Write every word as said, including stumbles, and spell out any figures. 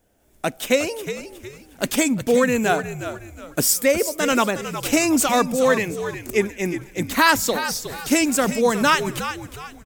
A king? A king, a king a born, king in, born a, in a, a stable? A no, no, no, man. No, no, Kings, Kings are born in, in, in, in castles. Kings are born not in...